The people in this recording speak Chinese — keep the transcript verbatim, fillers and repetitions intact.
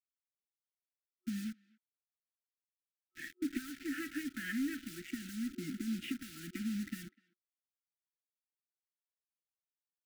嗯，主要是害怕把那些好吃的东西等你吃饱了之后，你可能